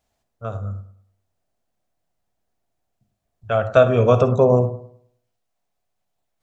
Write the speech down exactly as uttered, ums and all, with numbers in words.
हाँ हाँ। डांटता भी होगा तुमको वो।